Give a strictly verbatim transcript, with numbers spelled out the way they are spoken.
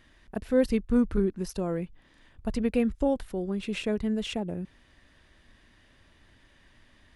At first he pooh-poohed the story, but he became thoughtful when she showed him the shadow.